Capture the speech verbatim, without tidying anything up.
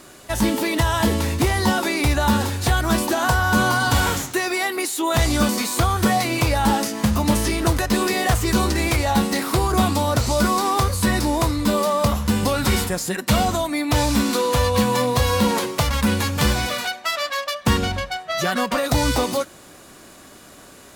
Sin final y en la vida ya no estás. Te vi en mis sueños y sonreías como si nunca te hubiera sido un día. Te juro amor, por un segundo volviste a ser todo mi mundo. Ya no pregunto por